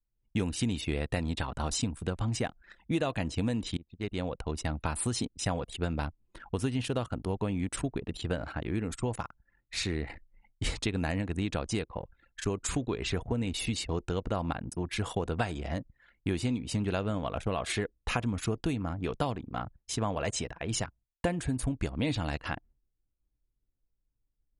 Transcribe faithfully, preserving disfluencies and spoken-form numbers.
用心理学带你找到幸福的方向。遇到感情问题，直接点我头像发私信向我提问吧。我最近收到很多关于出轨的提问哈，有一种说法是这个男人给自己找借口，说出轨是婚内需求得不到满足之后的外延。有些女性就来问我了，说老师，他这么说对吗？有道理吗？希望我来解答一下。单纯从表面上来看，